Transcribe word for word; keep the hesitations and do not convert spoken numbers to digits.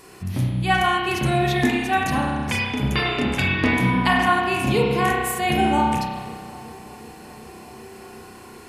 Yeah, Longy's groceries are tops. At Longy's you can save a lot.